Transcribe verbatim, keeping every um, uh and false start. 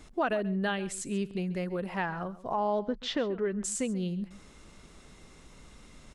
What a nice evening they would have, all the children singing.